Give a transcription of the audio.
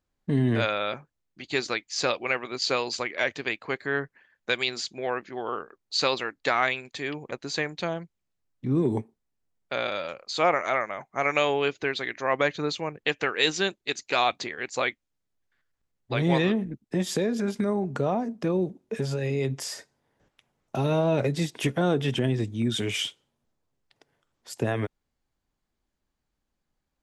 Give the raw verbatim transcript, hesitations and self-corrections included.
Mm, Uh, because like cell whenever the cells like activate quicker, that means more of your cells are dying too at the same time. ooh. Uh, so I don't I don't know. I don't know if there's like a drawback to this one. If there isn't, it's God tier. It's like I like one of the mean, it, it says there's no God though. It's a, it's uh, it just dr- uh, it just drains the user's stamina.